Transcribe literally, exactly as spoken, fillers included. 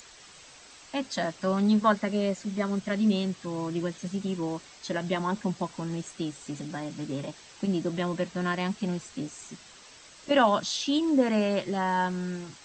E certo, ogni volta che subiamo un tradimento di qualsiasi tipo ce l'abbiamo anche un po' con noi stessi, se vai a vedere, quindi dobbiamo perdonare anche noi stessi. Però scindere la-